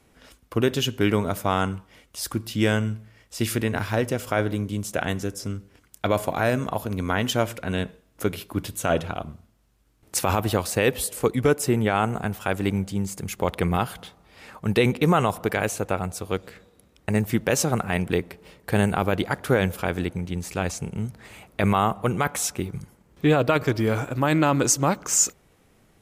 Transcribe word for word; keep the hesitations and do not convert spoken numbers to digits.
Politische Bildung erfahren, diskutieren, sich für den Erhalt der Freiwilligendienste einsetzen, aber vor allem auch in Gemeinschaft eine wirklich gute Zeit haben. Zwar habe ich auch selbst vor über zehn Jahren einen Freiwilligendienst im Sport gemacht und denke immer noch begeistert daran zurück. Einen viel besseren Einblick können aber die aktuellen Freiwilligendienstleistenden Emma und Max geben. Ja, danke dir. Mein Name ist Max.